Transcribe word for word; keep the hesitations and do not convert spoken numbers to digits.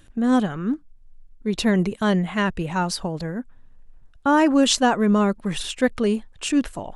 "Madam," returned the unhappy householder, "I wish that remark were strictly truthful.